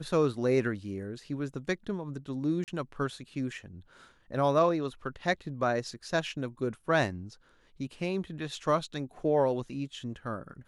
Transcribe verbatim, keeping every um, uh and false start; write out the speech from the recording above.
Rousseau's later years, he was the victim of the delusion of persecution, and although he was protected by a succession of good friends, he came to distrust and quarrel with each in turn.